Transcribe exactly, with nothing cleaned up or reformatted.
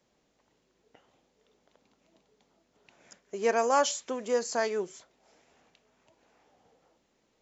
ералаш студия союз